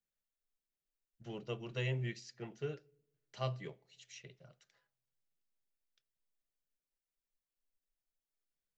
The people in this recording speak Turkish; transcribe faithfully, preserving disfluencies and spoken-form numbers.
Burada burada en büyük sıkıntı tat yok hiçbir şeyde artık.